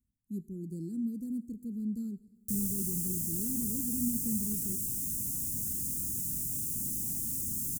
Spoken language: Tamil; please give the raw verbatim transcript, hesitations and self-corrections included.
இப்பொழுதெல்லாம் மைதானத்திற்கு வந்தால் நீங்கள் எங்களை விளையாடவே விட மாட்டேங்கிறீர்கள்.